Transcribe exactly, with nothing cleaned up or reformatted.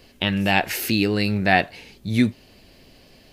and that feeling that you